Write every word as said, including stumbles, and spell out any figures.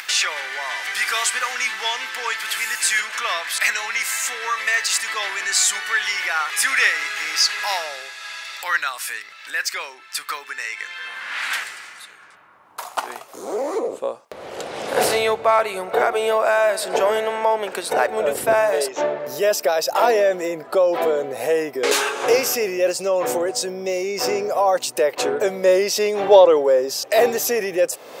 Show off. Because with only one point between the two clubs and only four matches to go in the Superliga, today is all or nothing. Let's go to Copenhagen. Three, four. In your body, I'm grabbing your ass, enjoying the moment, cause life moving fast. Yes guys, I am in Copenhagen, a city that is known for its amazing architecture, amazing waterways, and the city that's